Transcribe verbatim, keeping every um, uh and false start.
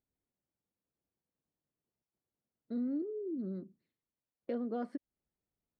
Hum, eu não gosto